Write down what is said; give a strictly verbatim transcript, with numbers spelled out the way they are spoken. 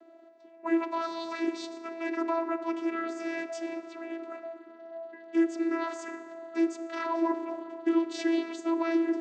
We will unleash the Megabyte Replicator Z eighteen three printer. It's massive, it's powerful, it'll change the way you